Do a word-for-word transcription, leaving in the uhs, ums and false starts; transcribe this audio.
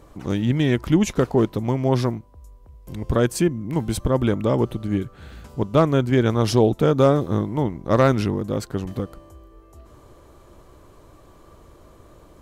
имея ключ какой-то, мы можем пройти, ну, без проблем, да, в эту дверь. Вот данная дверь, она желтая, да, ну, оранжевая, да, скажем так.